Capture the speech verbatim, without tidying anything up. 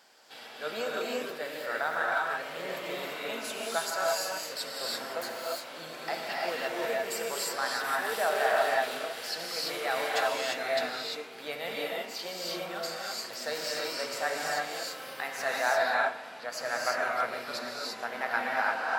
Lo vi, lo vi en el programa, en sus casas, en sus momentos, y a esta escuela puede darse por semana, fuera de horario, son que a ocho de la noche, vienen cien niños de seis años a ensayar, ya sea la parte de instrumentos, también a cantar.